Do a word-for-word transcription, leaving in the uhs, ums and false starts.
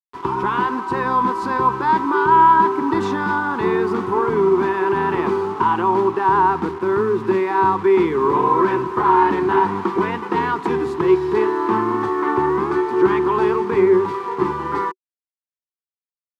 Trying to tell myself that my condition is improving, and if I don't die by Thursday, I'll be roaring. Friday night, went down to the snake pit, drank a little beer.